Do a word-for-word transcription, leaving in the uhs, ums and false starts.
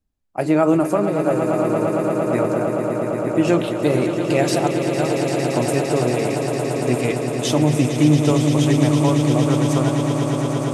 Ha llegado de una forma y ha llegado de otra. Yo pienso que, que has aplicado el concepto de, de que somos distintos o soy mejor que la otra persona.